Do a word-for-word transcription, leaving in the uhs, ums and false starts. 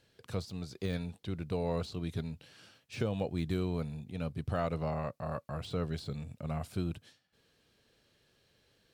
customers in through the door so we can show them what we do and, you know, be proud of our, our, our service and, and our food.